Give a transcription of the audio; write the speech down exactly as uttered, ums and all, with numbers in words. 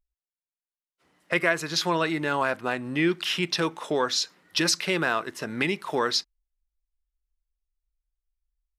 Hey guys, I just want to let you know I have my new keto course just came out. It's a mini course.